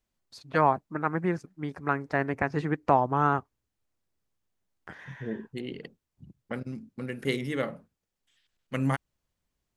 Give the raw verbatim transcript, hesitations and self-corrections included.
สุดยอดมันทำให้พี่รู้สึกมีกำลังใจในการใช้ชีวิตต่อมากโอ้โหพี่มันมันเป็นเพลงที่แบบมัน